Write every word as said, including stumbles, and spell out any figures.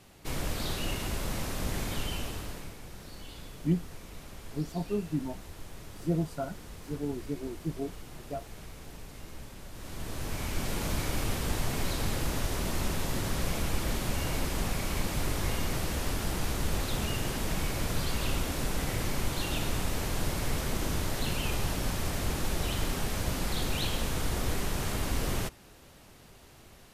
une rue Santos Dumont, zéro cinq zéro zéro zéro à Gap.